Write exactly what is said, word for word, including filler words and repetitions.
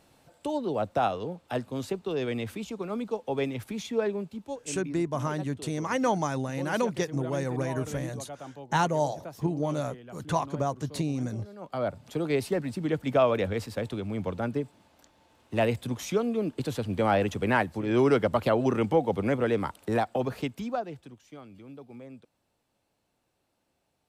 todo atado al concepto de beneficio económico o beneficio de algún tipo. Should be behind your team. I know my lane. I don't get in the way of Raider fans at all who want to talk about the team. And... No, no, no. A ver, yo lo que decía al principio y lo he explicado varias veces a esto que es muy importante. La destrucción de un... Esto es un tema de derecho penal, puro y duro, y capaz que aburre un poco, pero no hay problema. La objetiva destrucción de un documento...